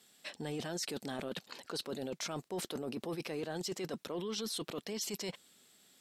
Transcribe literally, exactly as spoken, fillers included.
на иранскиот народ. Господин Трамп повторно ги повика иранците да продолжат со протестите